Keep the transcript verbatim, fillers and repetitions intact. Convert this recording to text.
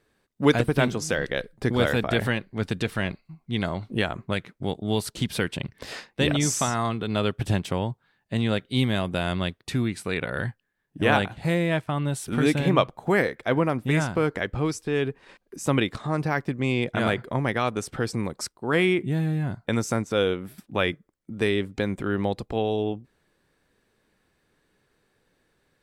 with the I potential surrogate to with clarify. a different with a different you know yeah like we'll we'll keep searching. Then yes. you found another potential and you like emailed them like two weeks later. Yeah, like hey, I found this person. They came up quick. I went on Facebook. Yeah. I posted. Somebody contacted me. I'm yeah. like, oh my god, this person looks great. Yeah, yeah, yeah. In the sense of like they've been through multiple